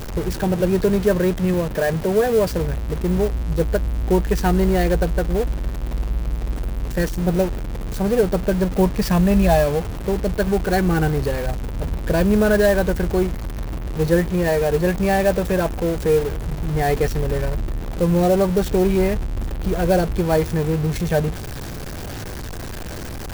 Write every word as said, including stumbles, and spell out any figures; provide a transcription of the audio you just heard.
तो इसका मतलब ये तो नहीं कि अब रेप नहीं हुआ, क्राइम तो हुआ है वो असल में, लेकिन वो जब तक कोर्ट के सामने नहीं आएगा तब तक वो फैसला, मतलब समझ रहे हो, तब तक जब कोर्ट के सामने नहीं आया वो, तो तब तक वो क्राइम माना नहीं जाएगा। अब क्राइम नहीं माना जाएगा तो फिर कोई रिजल्ट नहीं आएगा, रिजल्ट नहीं आएगा तो फिर आपको फिर न्याय कैसे मिलेगा। तो मोरल ऑफ द स्टोरी ये है कि अगर आपकी वाइफ ने भी दूसरी शादी